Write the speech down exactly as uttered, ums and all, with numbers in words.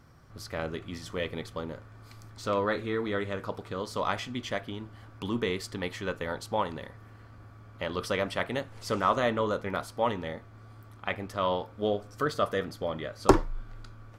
That's kind of the easiest way I can explain it. So right here we already had a couple kills, so I should be checking blue base to make sure that they aren't spawning there. And it looks like I'm checking it. So now that I know that they're not spawning there, I can tell, well, first off, they haven't spawned yet, so